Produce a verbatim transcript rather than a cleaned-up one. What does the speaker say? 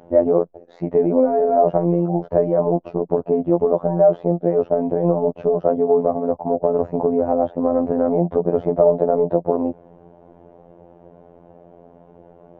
Ya yo, si te digo la verdad, o sea, a mí me gustaría mucho, porque yo por lo general siempre, o sea, entreno mucho, o sea, yo voy más o menos como cuatro o cinco días a la semana a entrenamiento, pero siempre hago entrenamiento por mí.